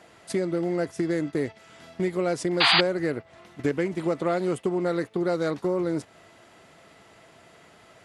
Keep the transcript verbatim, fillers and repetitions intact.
siendo en un accidente. Nicolás Himmelsberger, de veinticuatro años, tuvo una lectura de alcohol en